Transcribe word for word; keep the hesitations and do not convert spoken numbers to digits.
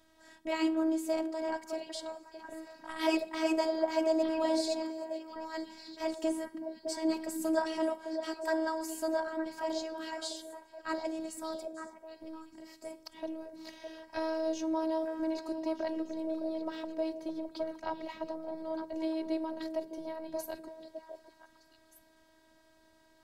بعين النساء بطريقة كتير حشرة. هيدا هيدا اللي بيوجه هالكذب مشان هيك الصدق حلو، حتى لو الصدق عم بفرجي وحش على القليل صادق. عرفتي؟ حلوة. آه جمانة من الكتاب اللبنانيين ما حبيتي يمكن تقابلي حدا منهم اللي دايما اخترتي يعني بسألكم